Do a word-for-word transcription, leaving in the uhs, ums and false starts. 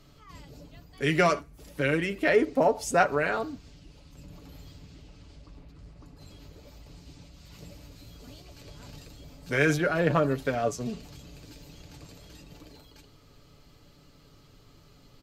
He got thirty K pops that round. There's your eight hundred thousand.